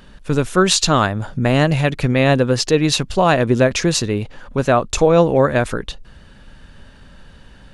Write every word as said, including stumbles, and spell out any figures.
For the first time, man had command of a steady supply of electricity without toil or effort.